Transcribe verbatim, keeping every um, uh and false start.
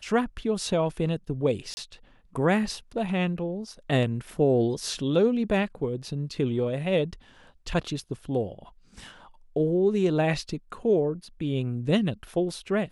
Strap yourself in at the waist, grasp the handles, and fall slowly backwards until your head touches the floor, all the elastic cords being then at full stretch.